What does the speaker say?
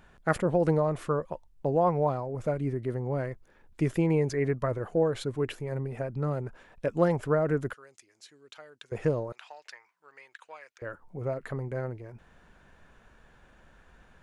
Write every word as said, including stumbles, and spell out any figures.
After holding on for a long while without either giving way, the Athenians, aided by their horse, of which the enemy had none, at length routed the Corinthians, who retired to the hill and, halting, remained quiet there, without coming down again.